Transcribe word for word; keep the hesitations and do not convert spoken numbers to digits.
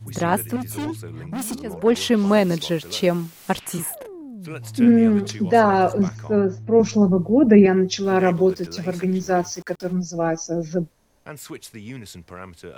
Здравствуйте. Вы сейчас больше менеджер, чем артист. М, Да, с, с прошлого года я начала работать в организации, которая называется The